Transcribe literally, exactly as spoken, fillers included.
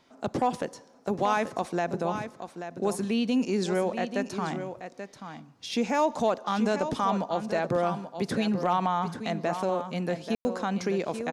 A prophet, a wife of Labrador, was leading Israel at that time. She held court under the palm of Deborah between Ramah and Bethel in the hill country of